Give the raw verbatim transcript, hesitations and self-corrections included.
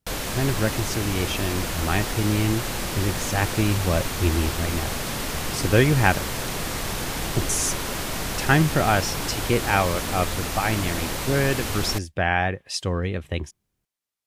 kind of reconciliation, in my opinion, is exactly what we need right now. So there you have it. It's time for us to get out of the binary good versus bad story of things.